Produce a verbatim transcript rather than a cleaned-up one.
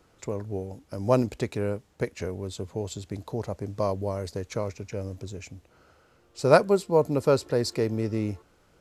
World War, and one particular picture was of horses being caught up in barbed wire as they charged a German position. So that was what in the first place gave me the